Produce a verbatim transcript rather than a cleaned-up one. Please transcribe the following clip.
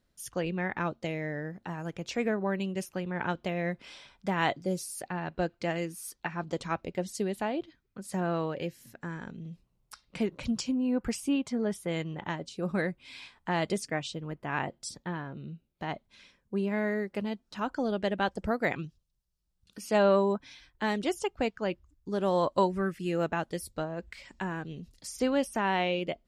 disclaimer out there, uh, like a trigger warning disclaimer out there, that this uh, book does have the topic of suicide. So if um, c- continue, proceed to listen at your uh, discretion with that. Um, but we are going to talk a little bit about the program. So um, just a quick like little overview about this book. Um, suicide